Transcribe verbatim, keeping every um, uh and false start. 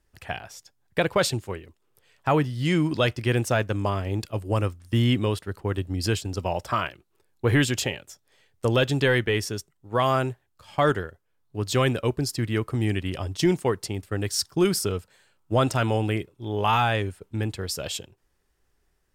cast. Got a question for you. How would you like to get inside the mind of one of the most recorded musicians of all time? Well, here's your chance. The legendary bassist Ron Carter will join the Open Studio community on June fourteenth for an exclusive, one-time only live mentor session.